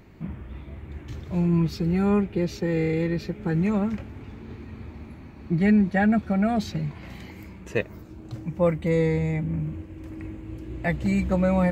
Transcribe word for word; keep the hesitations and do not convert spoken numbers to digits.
un señor que es, él es español, ya, ya nos conoce. Sí. Porque aquí comemos